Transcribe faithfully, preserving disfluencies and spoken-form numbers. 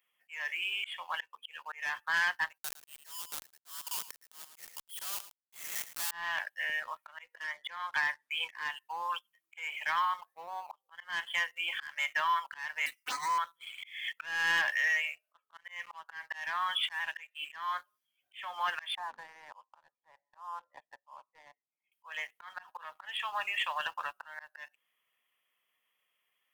اختیاری، شمال کوکی رو قلی رحمت، و استان‌های زنجان، قزوین، البرز، تهران، قم، استان مرکزی، همدان، غرب اصفهان و استان مازندران، شرق گیلان، شمال و شرق استان سمنان، ارتفاعات گلستان و خراسان شمالی و شمال خراسان نظر